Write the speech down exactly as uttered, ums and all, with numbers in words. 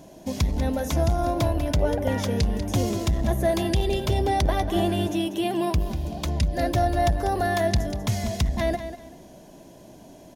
Na masomo mi kwa kesha hitimu. Asa ni nini kimebaki nijikimu. Na ndo nakoma tu.